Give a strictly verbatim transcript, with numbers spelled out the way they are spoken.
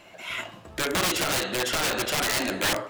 They're really trying to, they're trying to, they're trying to end him, bro.